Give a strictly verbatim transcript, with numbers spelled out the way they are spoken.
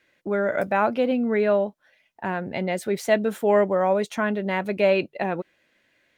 We're about getting real, um, and as we've said before, we're always trying to navigate, uh